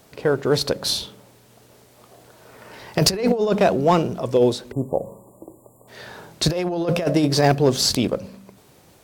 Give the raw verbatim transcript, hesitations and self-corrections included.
characteristics. And today we'll look at one of those people. Today we'll look at the example of Stephen.